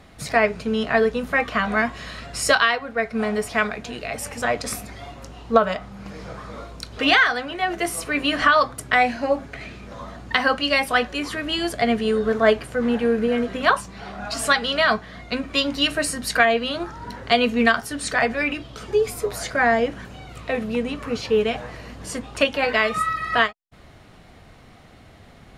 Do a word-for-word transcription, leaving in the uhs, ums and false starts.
subscribe to me are looking for a camera, so I would recommend this camera to you guys because I just love it. But yeah, let me know if this review helped. I hope I hope you guys like these reviews, and if you would like for me to review anything else, just let me know. And thank you for subscribing, and if you're not subscribed already, please subscribe. I would really appreciate it. So take care, guys. Bye.